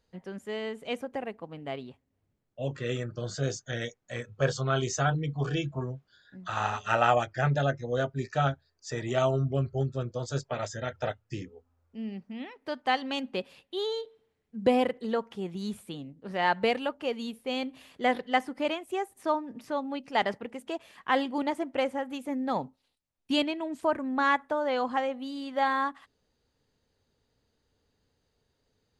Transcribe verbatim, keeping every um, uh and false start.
Entonces, eso te recomendaría. Ok, entonces eh, eh, personalizar mi currículum a, a la vacante a la que voy a aplicar sería un buen punto entonces para ser atractivo. Ujú, totalmente. Y ver lo que dicen, o sea, ver lo que dicen. Las, las sugerencias son, son muy claras, porque es que algunas empresas dicen no, tienen un formato de hoja de vida